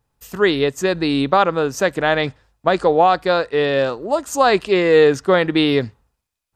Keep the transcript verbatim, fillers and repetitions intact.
three. It's in the bottom of the second inning. Michael Wacha, it looks like, is going to be